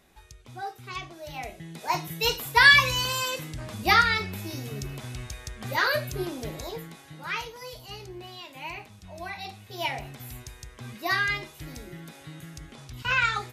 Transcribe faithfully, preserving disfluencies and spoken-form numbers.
Vocabulary. Let's get started! Jaunty. Jaunty means lively in manner or appearance. Jaunty.